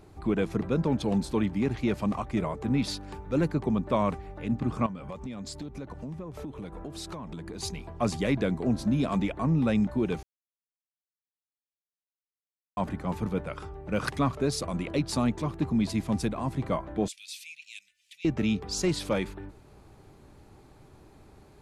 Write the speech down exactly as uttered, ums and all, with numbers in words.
Kode verbind ons ons tot die weergee van akkurate nuus, billike kommentaar en programme wat nie aanstootlik, onwelvoeglik of skadelik is nie. As jy dink ons nie aan die aanlyn kode Afrika verwittig, rig klagtes aan die Uitsaai Klagtekommissie van Suid-Afrika, posbus vier een twee drie ses vyf